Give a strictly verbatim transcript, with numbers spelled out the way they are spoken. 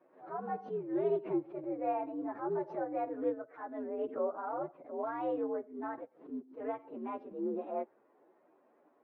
How much is really considered that, you know, how much of that river carbon really go out? Why it was not directly measured in the earth?